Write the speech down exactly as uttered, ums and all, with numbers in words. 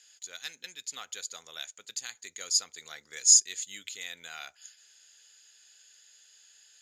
uh, and, and it's not just on the left, but the tactic goes something like this. If you can uh,